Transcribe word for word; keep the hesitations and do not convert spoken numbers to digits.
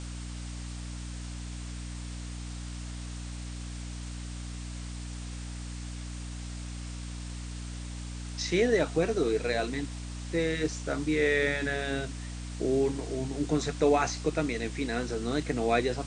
Sí, de acuerdo, y realmente es también eh, un, un- un concepto básico también en finanzas, ¿no? De que no vayas a